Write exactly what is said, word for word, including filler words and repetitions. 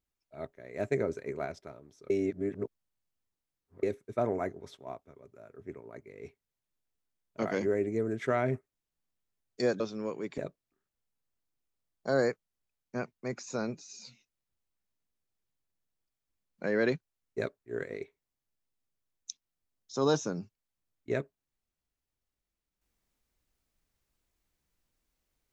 Okay, I think I was A last time. So A mutant. If if I don't like it, we'll swap. How about that? Or if you don't like A. All okay. right, you ready to give it a try? Yeah, it doesn't what we can. Yep. All right. That makes sense. Are you ready? Yep, you're A. So listen. Yep.